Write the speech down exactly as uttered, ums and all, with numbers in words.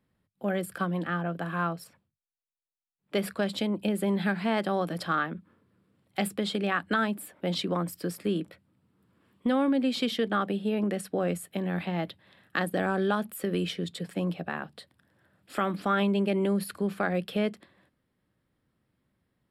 or is coming out of the house. This question is in her head all the time, especially at nights when she wants to sleep. Normally, she should not be hearing this voice in her head, as there are lots of issues to think about, from finding a new school for her kid